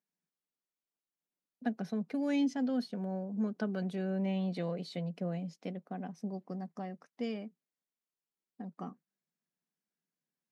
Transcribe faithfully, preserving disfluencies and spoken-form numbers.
なんかその共演者同士も、もう多分じゅうねん以上一緒に共演してるから、すごく仲良くて、なんか